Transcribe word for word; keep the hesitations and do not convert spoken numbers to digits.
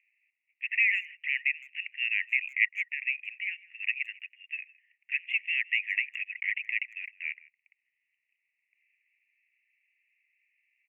பதினேழாம் நூற்றாண்டின் முதல் காலாண்டில் எட்வர்ட் இந்தியாவுக்கு வருகை தந்தபோது கஞ்சிஃபா அட்டைகளை அவர் அடிக்கடி பார்த்தார்.